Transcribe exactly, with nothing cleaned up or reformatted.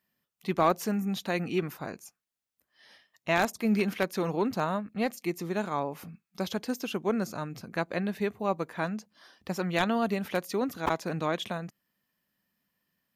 Die Bauzinsen steigen ebenfalls. Erst ging die Inflation runter, jetzt geht sie wieder rauf. Das Statistische Bundesamt gab Ende Februar bekannt, dass im Januar die Inflationsrate in Deutschland